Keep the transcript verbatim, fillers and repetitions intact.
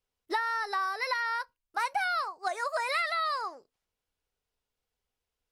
啦啦啦啦！馒头，我又回来喽！